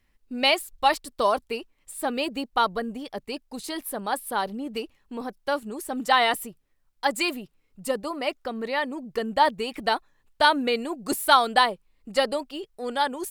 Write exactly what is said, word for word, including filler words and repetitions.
ਮੈਂ ਸਪੱਸ਼ਟ ਤੌਰ 'ਤੇ ਸਮੇਂ ਦੀ ਪਾਬੰਦੀ ਅਤੇ ਕੁਸ਼ਲ ਸਮਾਂ ਸਾਰਣੀ ਦੇ ਮਹੱਤਵ ਨੂੰ ਸਮਝਾਇਆ ਸੀ। ਅਜੇ ਵੀ ਜਦੋਂ ਮੈਂ ਕਮਰਿਆਂ ਨੂੰ ਗੰਦਾ ਦੇਖਦਾ ਤਾਂ ਮੈਨੂੰ ਗੁੱਸਾ ਆਉਂਦਾ ਹੈ ਜਦੋਂ ਕੀ ਉਨ੍ਹਾਂ ਨੂੰ